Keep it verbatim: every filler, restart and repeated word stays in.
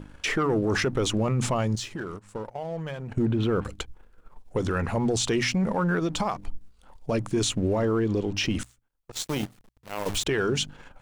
hero worship as one finds here for all men who deserve it, whether in humble station or near the top, like this wiry little chief, asleep, now upstairs,